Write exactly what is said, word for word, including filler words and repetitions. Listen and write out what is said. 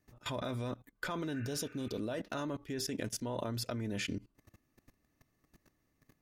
however, common and designate a light armor-piercing and small arms ammunition.